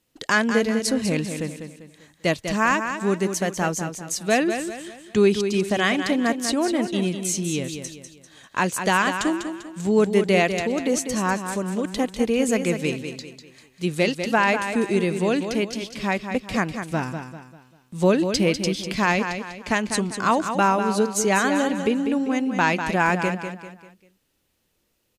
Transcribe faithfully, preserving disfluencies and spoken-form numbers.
anderen zu helfen. Der Tag wurde zweitausendzwölf durch die Vereinten Nationen initiiert. Als Datum wurde der Todestag von Mutter Teresa gewählt, die weltweit für ihre Wohltätigkeit bekannt war. Wohltätigkeit kann zum Aufbau sozialer Bindungen beitragen